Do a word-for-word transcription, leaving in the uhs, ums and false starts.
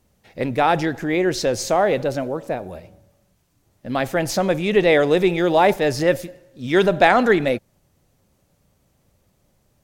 And God, your Creator, says, sorry, it doesn't work that way. And my friends, some of you today are living your life as if you're the boundary maker.